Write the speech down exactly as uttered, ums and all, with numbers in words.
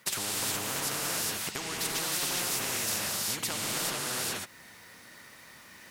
Your words tell the way to say it. You tell me.